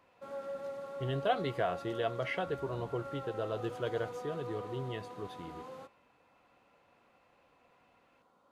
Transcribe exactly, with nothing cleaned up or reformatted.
In entrambi i casi le ambasciate furono colpite dalla deflagrazione di ordigni esplosivi.